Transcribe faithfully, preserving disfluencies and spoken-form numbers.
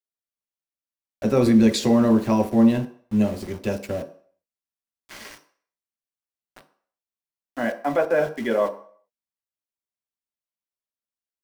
I thought it was going to be like soaring over California. No, it's like a death trap. All right, I'm about to have to get off.